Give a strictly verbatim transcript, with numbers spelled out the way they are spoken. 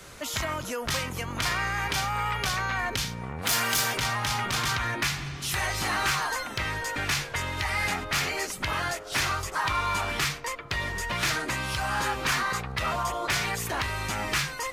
Show you when you're mine, oh mine, mine, oh mine. Treasure, that is what you are. Honey, you're my golden star.